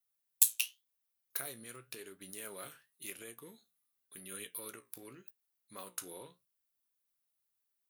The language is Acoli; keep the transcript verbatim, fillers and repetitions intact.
Ka imito tedo binyewa irego onyo i odo pul ma otwo,